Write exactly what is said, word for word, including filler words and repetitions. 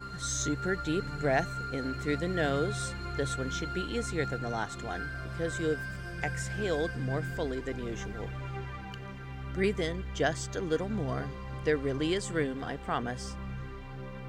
A super deep breath in through the nose. This one should be easier than the last one because you have exhaled more fully than usual. Breathe in just a little more. There really is room, I promise.